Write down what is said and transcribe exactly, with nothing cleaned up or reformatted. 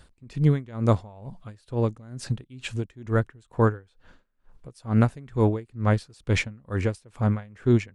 Continuing down the hall, I stole a glance into each of the two directors' quarters, but saw nothing to awaken my suspicion or justify my intrusion.